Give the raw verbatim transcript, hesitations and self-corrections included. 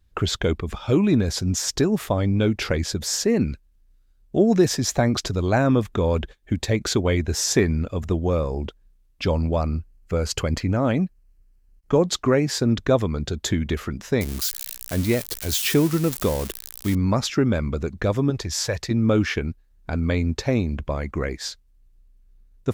microscope of holiness and still find no trace of sin. All this is thanks to the Lamb of God who takes away the sin of the world. John one, verse twenty-nine. God's grace and government are two different things, and yet, as children of God, we must remember that government is set in motion and maintained by grace. The